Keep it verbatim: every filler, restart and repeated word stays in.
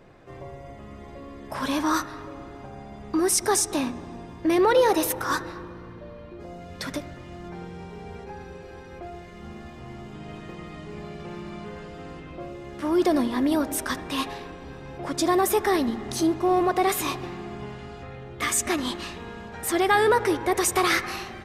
これはもしかしてメモリアですか？とてボイドの闇を使ってこちらの世界に均衡をもたらす。確かにそれがうまくいったとしたら